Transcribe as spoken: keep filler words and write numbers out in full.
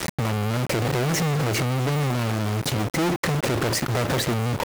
bueno, que le da esa impresión de la chiquitica que va persiguiendo